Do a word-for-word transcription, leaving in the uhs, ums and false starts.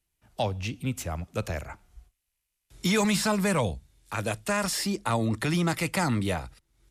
Oggi iniziamo da terra. Io mi salverò. Adattarsi a un clima che cambia.